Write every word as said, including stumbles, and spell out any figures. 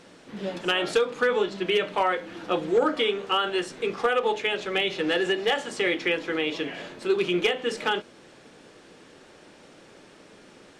Yes. And I am so privileged to be a part of working on this incredible transformation that is a necessary transformation so that we can get this country